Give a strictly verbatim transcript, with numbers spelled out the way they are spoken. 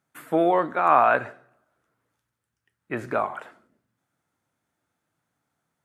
for God is God.